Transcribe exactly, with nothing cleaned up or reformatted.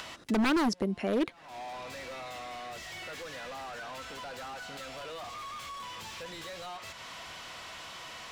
The money has been paid.